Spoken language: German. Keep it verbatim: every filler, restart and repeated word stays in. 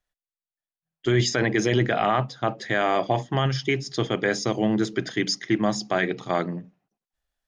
Durch seine gesellige Art hat Herr Hoffmann stets zur Verbesserung des Betriebsklimas beigetragen.